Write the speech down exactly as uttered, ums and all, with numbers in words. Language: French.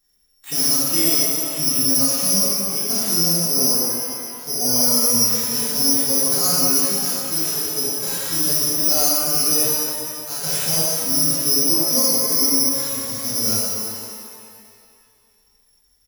qui a marqué toute une génération, et pas seulement pour, pour euh, ses performances sur le terrain, mais aussi parce que cette personnalité-là, ouverte, attachante, limite de l'autre, donc, euh, c'est de la